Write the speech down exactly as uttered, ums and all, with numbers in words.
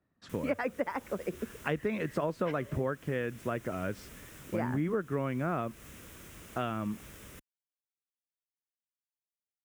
for. Yeah, exactly. I think it's also like poor kids like us. When yeah. we were growing up, um,